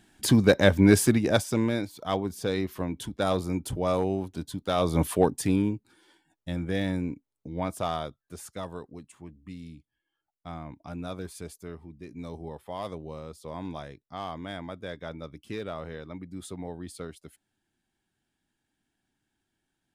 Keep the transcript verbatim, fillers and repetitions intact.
to the ethnicity estimates, I would say from two thousand twelve to two thousand fourteen. And then once I discovered which would be um, another sister who didn't know who her father was. So I'm like, ah, oh, man, my dad got another kid out here. Let me do some more research to